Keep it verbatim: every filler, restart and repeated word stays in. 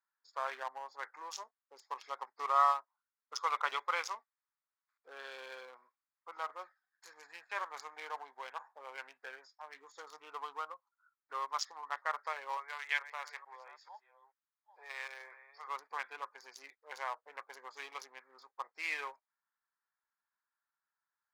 estaba, digamos, recluso, pues por la captura, pues cuando cayó preso. Eh, pues la verdad, si soy sincero, no es un libro muy bueno, pero a mi interés, a mi gusto es un libro muy bueno, lo veo más como una carta de odio abierta hacia el judaísmo. Eh, pues básicamente lo que se, o sea, en lo que se construyen los cimientos de su partido.